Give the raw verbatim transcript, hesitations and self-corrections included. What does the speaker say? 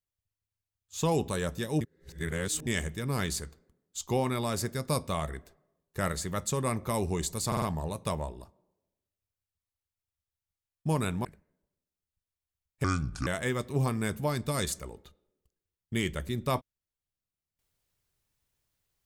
Soutajat ja miehet ja naiset, skoonelaiset ja tataarit, kärsivät sodan kauhuista samalla tavalla. Monen maan henkiä eivät uhanneet vain taistelut. Niitäkin tappoi.